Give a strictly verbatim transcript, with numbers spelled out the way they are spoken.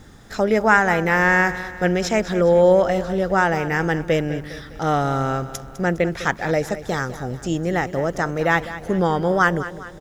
เขาเรียกว่าอะไรนะมันไม่ใช่พะโล้เอ้ยเขาเรียกว่าอะไรนะมันเป็นเอ่อมันเป็นผัดอะไรสักอย่างของจีนนี่แหละแต่ว่าจำไม่ได้คุณหมอเมื่อวานหนู